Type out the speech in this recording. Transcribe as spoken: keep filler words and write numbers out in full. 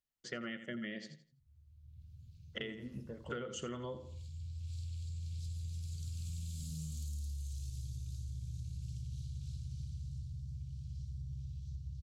se llama F M S. Eh, suelo, suelo no...